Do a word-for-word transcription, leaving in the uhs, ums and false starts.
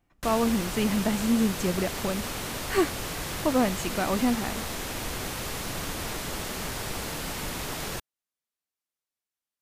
不知道为什么自己很担心自己结不了婚，会不会很奇怪？我现在才。